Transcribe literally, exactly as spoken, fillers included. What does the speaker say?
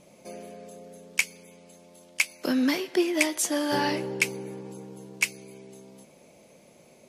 But maybe that's a lie.